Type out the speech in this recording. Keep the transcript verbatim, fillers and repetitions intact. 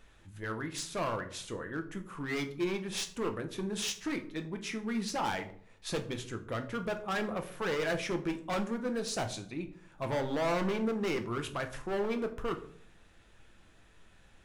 Very sorry, Sawyer, to create any disturbance in the street in which you reside, said Mister Gunter, but I'm afraid I shall be under the necessity of alarming the neighbors by throwing the per...